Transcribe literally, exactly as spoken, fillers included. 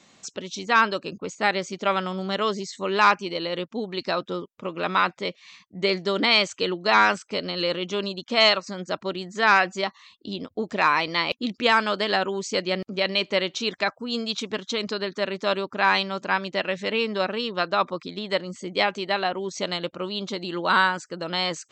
precisando che in quest'area si trovano numerosi sfollati delle repubbliche autoproclamate del Donetsk e Lugansk nelle regioni di Kherson, Zaporizhzhia in Ucraina. Il piano della Russia di, an- di annettere circa quindici per cento del territorio ucraino tramite il referendum arriva dopo che i leader insediati dalla Russia nelle province di Luhansk, Donetsk